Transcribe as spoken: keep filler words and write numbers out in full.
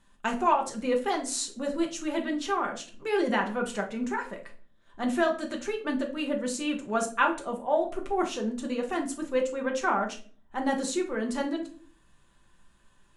I thought of the offence with which we had been charged, merely that of obstructing traffic, and felt that the treatment that we had received was out of all proportion to the offence with which we were charged, and that the superintendent